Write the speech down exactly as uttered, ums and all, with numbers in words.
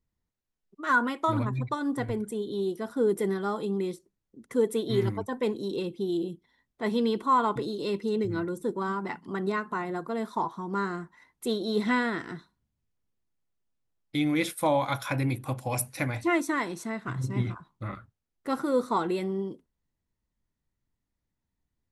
อ่าไม่ต้นค่ะหรือว่าไม่ถ้าต้นจะเป็น จี อี ก็คือ General English คือ จี อี อืมแล้วก็จะเป็น อี เอ พี แต่ทีนี้พอเราไป อี เอ พี หนึ่งเรารู้สึกว่าแบบมันยากไปเราก็เลยขอเขามา จี อี ห้า English for academic purpose ใช่ไหม ใช่ใช่ใช่ค่ะใช่ อี ค่ะอ่าก็คือขอเรียน